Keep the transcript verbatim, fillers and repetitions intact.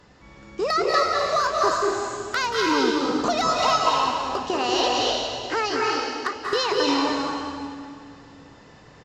Not of the works! I'm Coyote! Okay? はい。あ、いえ、あの